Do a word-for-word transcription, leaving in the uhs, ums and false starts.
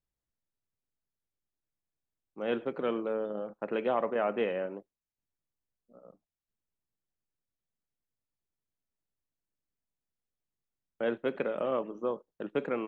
ما هي الفكرة اللي هتلاقيها عربية عادية يعني. ما هي الفكرة اه بالظبط، الفكرة